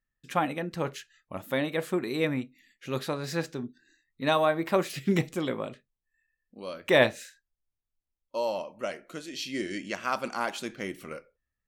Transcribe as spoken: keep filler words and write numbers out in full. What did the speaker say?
trying to get in touch. When I finally get through to Amy, she looks on the system. You know why my couch didn't get delivered? Why? Guess. Oh, right. Because it's you, you haven't actually paid for it.